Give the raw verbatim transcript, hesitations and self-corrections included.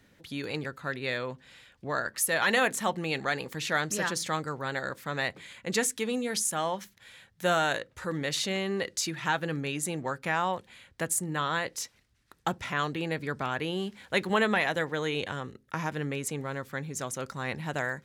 you in your cardio work. So I know it's helped me in running for sure. I'm such yeah. a stronger runner from it. And just giving yourself the permission to have an amazing workout that's not a pounding of your body. Like one of my other really, um, I have an amazing runner friend who's also a client, Heather,